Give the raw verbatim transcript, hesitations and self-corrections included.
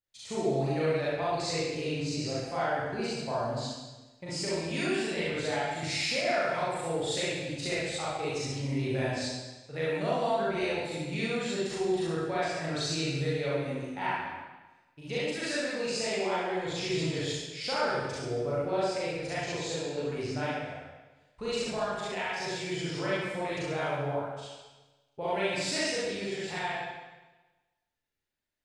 tool, you know, that public safety agencies like fire and police departments can still use the Neighbors Act to share helpful safety tips, updates, and community events, but they will no longer be able to use the tool to request and receive video in the app. He didn't specifically say why Ring was choosing to shutter the tool, but it was a potential civil liberties nightmare. Police departments could access users' Ring footage without warrants, while Ring insisted that users had